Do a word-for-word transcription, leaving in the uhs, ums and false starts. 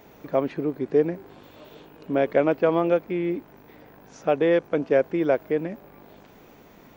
ਕੰਮ ਸ਼ੁਰੂ ਕੀਤੇ ਨੇ। मैं कहना चाहांगा कि साडे पंचायती इलाके ने